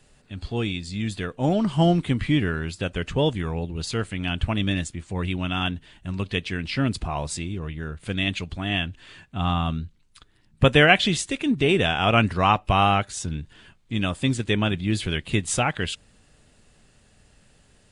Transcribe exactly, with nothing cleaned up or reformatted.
employees used their own home computers that their twelve-year-old was surfing on twenty minutes before he went on and looked at your insurance policy or your financial plan. Um, but they're actually sticking data out on Dropbox and, you know, things that they might have used for their kids' soccer school.